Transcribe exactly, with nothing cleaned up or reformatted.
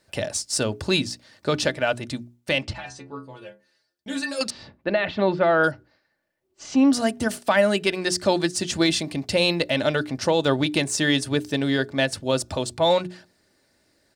podcast. So please go check it out. They do fantastic work over there. News and notes. The Nationals are, seems like they're finally getting this COVID situation contained and under control. Their weekend series with the New York Mets was postponed.